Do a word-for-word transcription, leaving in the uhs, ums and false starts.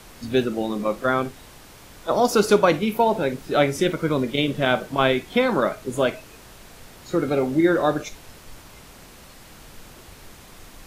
is visible in the above ground. And also, so by default, I can, see, I can see if I click on the game tab, my camera is like sort of at a weird arbitrary